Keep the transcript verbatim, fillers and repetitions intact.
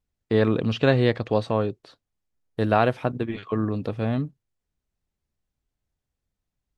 هي المشكلة هي كانت وسايط، اللي عارف حد بيقول له، انت فاهم.